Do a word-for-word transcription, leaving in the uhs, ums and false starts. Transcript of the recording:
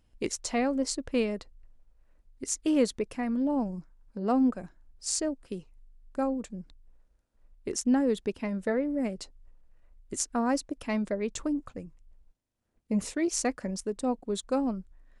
Its tail disappeared. Its ears became long, longer, silky, golden. Its nose became very red. Its eyes became very twinkling. In three seconds the dog was gone,